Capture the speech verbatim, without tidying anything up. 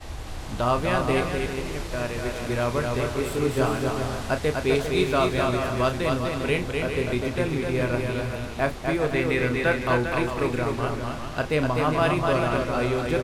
ਦਾਅਵਿਆਂ ਦੇ ਨਿਪਟਾਰੇ ਵਿੱਚ ਗਿਰਾਵਟ ਦੇ ਇਸ ਰੁਝਾਨ ਅਤੇ ਪੇਸ਼ਗੀ ਦਾਅਵਿਆਂ ਵਿੱਚ ਵਾਧੇ ਨੂੰ ਪ੍ਰਿੰਟ ਅਤੇ ਡਿਜੀਟਲ ਮੀਡੀਆ ਰਾਹੀਂ ਐਫ ਪੀ ਓ ਦੇ ਨਿਰੰਤਰ ਆਊਟਰੀਚ ਪ੍ਰੋਗਰਾਮਾਂ ਅਤੇ ਮਹਾਂਮਾਰੀ ਦੌਰਾਨ ਆਯੋਜਿਤ